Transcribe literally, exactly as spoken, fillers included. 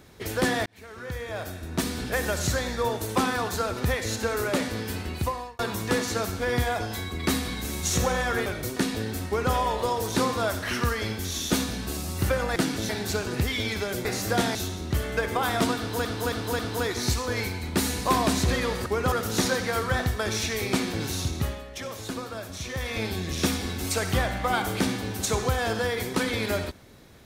Their career in the single files of history, fall and disappear, swearing with all those other creeps, Philistines and heathen disdains. They violently sleep or steal with other cigarette machines, just for the change to get back to where they've been.